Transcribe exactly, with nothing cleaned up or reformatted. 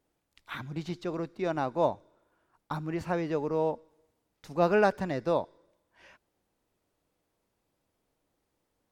아무리 지적으로 뛰어나고 아무리 사회적으로 두각을 나타내도